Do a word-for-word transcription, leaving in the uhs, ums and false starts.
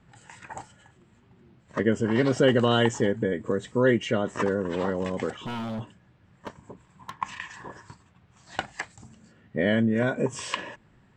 I guess if you're going to say goodbye, say it big. Of course, great shots there, the Royal Albert Hall. And yeah, it's